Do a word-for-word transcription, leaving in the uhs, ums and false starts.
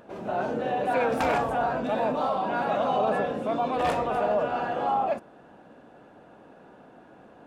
Sí, sí, vamos. Vamos, vamos, vamos, vamos.